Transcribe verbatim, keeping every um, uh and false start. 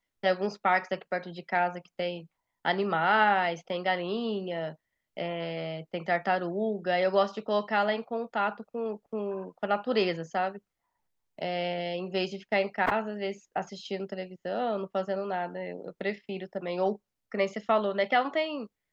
Tem alguns parques aqui perto de casa que tem animais, tem galinha, é, tem tartaruga. Eu gosto de colocar ela em contato com, com, com a natureza, sabe? É, em vez de ficar em casa, às vezes, assistindo televisão, não fazendo nada. Eu, eu prefiro também. Ou, que nem você falou, né? Que ela não tem.